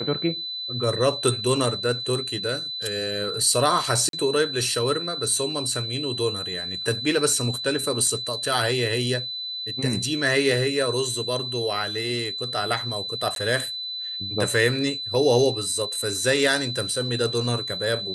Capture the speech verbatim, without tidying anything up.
تركي. جربت الدونر ده التركي ده، آه، الصراحة حسيته قريب للشاورما، بس هم مسمينه دونر، يعني التتبيلة بس مختلفة، بس التقطيعة هي هي، امم التقديمة هي هي، رز برضو وعليه قطع لحمة وقطع فراخ. انت بالظبط. فاهمني، هو هو بالظبط. فازاي يعني انت مسمي ده دونر كباب